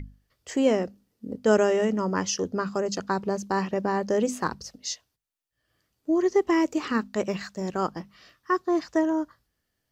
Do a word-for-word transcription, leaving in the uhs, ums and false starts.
توی دارایی‌های نامشروط مخارج قبل از بهره برداری ثبت میشه. مورد بعدی حق اختراع. حق اختراع